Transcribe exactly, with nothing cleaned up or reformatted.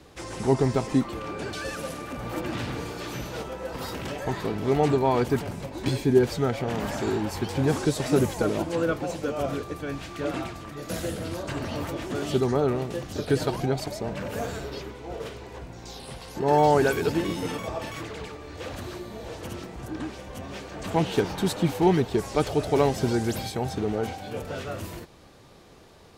Gros comme Tarpic. Je crois qu'il va vraiment devoir arrêter de piffer des F smash, hein. Il se fait finir que sur ça depuis tout à l'heure. C'est dommage, hein. C'est que se faire finir sur ça. Non, il avait le riz. Je crois qu'il y a tout ce qu'il faut, mais qu'il n'est pas trop trop là dans ses exécutions, c'est dommage.